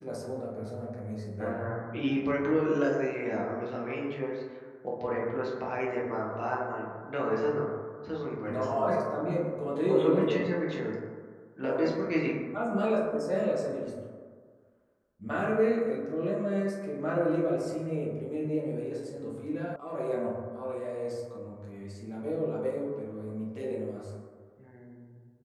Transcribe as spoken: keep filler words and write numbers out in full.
La segunda persona que me dice bien. Ajá. Y por ejemplo, las de ah, los Avengers, o por ejemplo, Spider-Man, Batman. No, esas no. Esas son muy buenas. No, esas también, como te digo, Pulp yo Fiction es muy chévere. La, es porque sí. más malas que sean las he visto. Marvel, el problema es que Marvel iba al cine el primer día me veías haciendo fila, ahora ya no, ahora ya es como que si la veo, la veo, pero en mi tele nomás. Mm.